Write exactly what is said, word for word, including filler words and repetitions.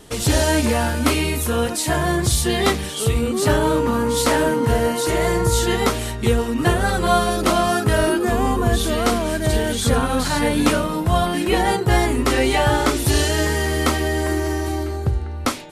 这样一座城市，寻找梦想的坚持，有那么多的故事，至少还有我原本的样子。